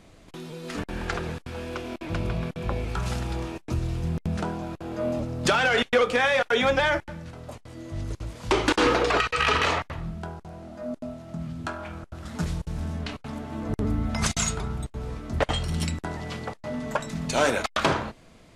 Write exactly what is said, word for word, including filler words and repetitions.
Dinah, are you okay? Are you in there? Dinah.